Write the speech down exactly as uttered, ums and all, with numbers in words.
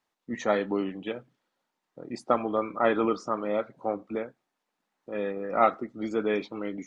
üç ay boyunca. İstanbul'dan ayrılırsam eğer komple e, artık Rize'de yaşamayı